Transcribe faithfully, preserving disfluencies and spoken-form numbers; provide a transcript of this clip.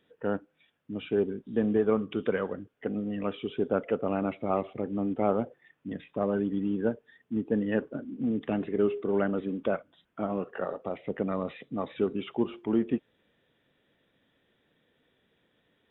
que no sé ben bé d'on t'ho treuen, que ni la societat catalana estava fragmentada, ni estava dividida, ni tenia ni tants greus problemes interns. El que passa que en el seu discurs polític